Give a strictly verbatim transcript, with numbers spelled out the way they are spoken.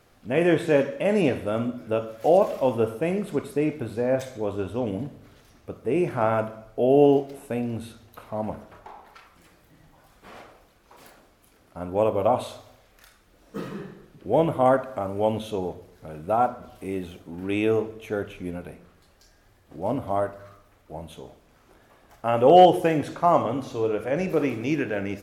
Neither said any of them that aught of the things which they possessed was his own, but they had all things common. And what about us? One heart and one soul. Now that is real church unity. One heart, one soul. And all things common, so that if anybody needed anything,